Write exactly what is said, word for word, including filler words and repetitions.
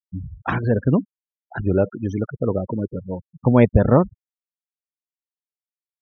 Ah, ¿será que no? Ah, yo, la, yo sí la catalogaba como de terror. ¿Como de terror?